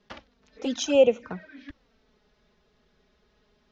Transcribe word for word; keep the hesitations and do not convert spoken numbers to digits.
ты черевко